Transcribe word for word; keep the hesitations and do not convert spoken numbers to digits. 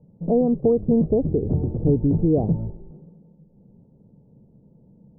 A M fourteen fifty, K B P S.